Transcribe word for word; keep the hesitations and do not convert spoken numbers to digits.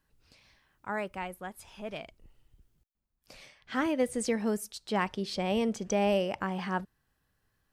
All right, guys, let's hit it. Hi, this is your host, Jackie Shea, and today I have